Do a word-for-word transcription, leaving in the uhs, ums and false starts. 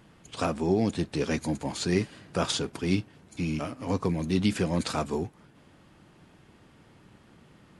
travaux ont été récompensés par ce prix qui a recommandé différents travaux.